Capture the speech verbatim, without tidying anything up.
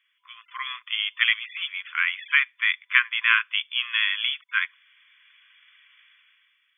Confronti televisivi fra i sette candidati in lista.